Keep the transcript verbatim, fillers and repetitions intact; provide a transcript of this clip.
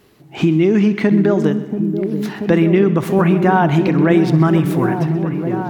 He knew he couldn't build it, but he knew before he died he could raise money for it.